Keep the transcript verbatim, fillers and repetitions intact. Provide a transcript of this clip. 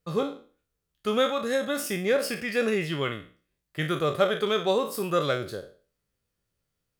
ଓହୋ, ତୁମେ ବୋଧେ ଏବେ ସିନିୟର ସିଟିଜେନ୍ ହେଇଯିବଣି, କିନ୍ତୁ ତଥାପି ତୁମେ ବହୁତ ସୁନ୍ଦର ଲାଗୁଛ ।